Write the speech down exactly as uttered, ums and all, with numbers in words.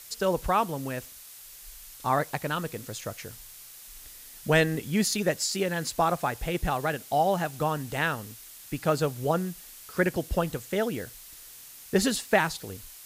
still a problem with our economic infrastructure. When you see that C N N, Spotify, PayPal, Reddit all have gone down because of one critical point of failure, this is Fastly.